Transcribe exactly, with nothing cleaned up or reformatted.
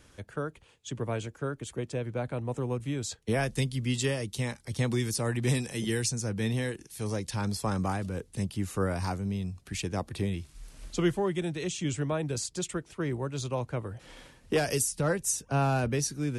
Kirk, Supervisor Kirk, it's great to have you back on Motherlode Views. Yeah, thank you, B J. I can't I can't believe it's already been a year since I've been here. It feels like time's flying by, but thank you for uh, having me and appreciate the opportunity. So before we get into issues, remind us, District three, where does it all cover? Yeah, it starts uh, basically the